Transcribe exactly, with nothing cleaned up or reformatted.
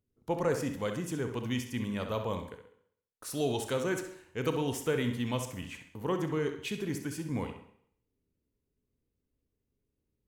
Попросить водителя подвезти меня до банка. К слову сказать, это был старенький москвич, вроде бы четыреста седьмой.